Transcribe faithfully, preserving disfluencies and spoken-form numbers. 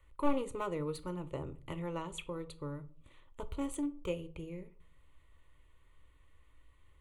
Corny's mother was one of them, and her last words were, "A pleasant day, dear."